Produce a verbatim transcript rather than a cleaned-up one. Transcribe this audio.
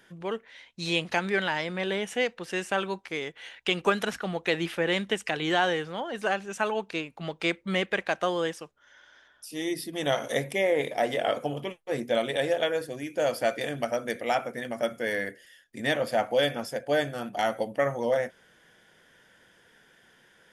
fútbol, y en cambio en la M L S, pues es algo que, que encuentras como que diferentes calidades, ¿no? Es, al- es algo que como que me he percatado de eso. Sí, sí, mira, es que allá, como tú lo dijiste, la, li- allá en Arabia Saudita, o sea, tienen bastante plata, tienen bastante dinero, o sea, pueden hacer, pueden a, a comprar jugadores